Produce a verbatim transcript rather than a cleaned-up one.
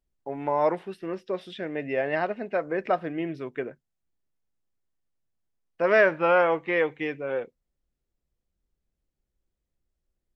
ومعروف وسط الناس بتوع السوشيال ميديا، يعني عارف انت بيطلع في الميمز وكده. تمام تمام، اوكي اوكي تمام.